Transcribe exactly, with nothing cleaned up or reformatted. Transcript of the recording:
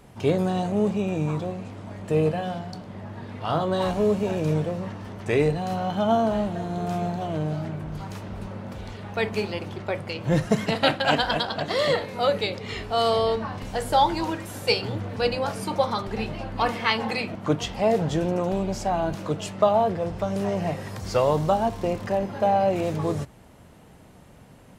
कि मैं हूँ हीरो तेरा, हाँ मैं हूँ हीरो तेरा। पट गई लड़की, पट गई। Okay, um, a song you would sing when you are super hungry or hangry. कुछ है जुनून सा, कुछ पागलपन है, सौ बातें करता ये बुद्ध